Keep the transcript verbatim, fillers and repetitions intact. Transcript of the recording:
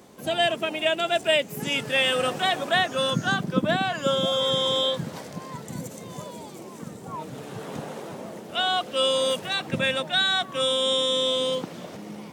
Saverio famiglia, nove pezzi, tre euro, prego, prego, cocco bello! Cocco, cocco bello, cocco!